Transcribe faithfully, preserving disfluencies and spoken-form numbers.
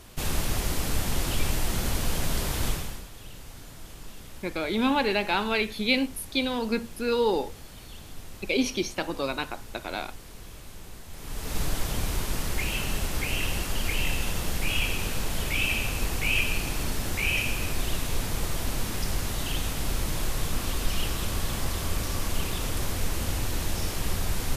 なんか今までなんかあんまり期限付きのグッズをなんか意識したことがなかったから、